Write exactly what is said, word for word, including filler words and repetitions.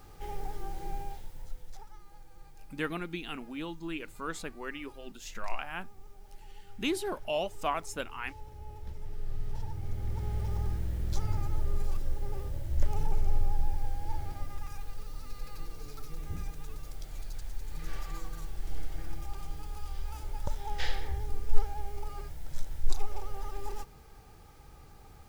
They're going to be unwieldy at first, like where do you hold the straw at? These are all thoughts that I'm...